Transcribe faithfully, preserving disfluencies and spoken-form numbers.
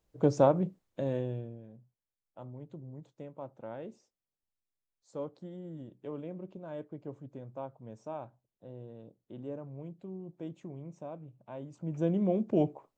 Porque, sabe? É, há muito, muito tempo atrás. Só que eu lembro que na época que eu fui tentar começar, é, ele era muito pay to win, sabe? Aí isso me desanimou um pouco.